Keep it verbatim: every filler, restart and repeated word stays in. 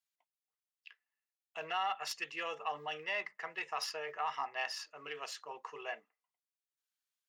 Yna astudiodd Almaeneg, Cymdeithaseg a Hanes ym Mhrifysgol Cwlen.